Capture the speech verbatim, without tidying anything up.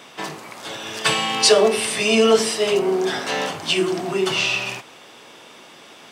Don't feel a thing you wish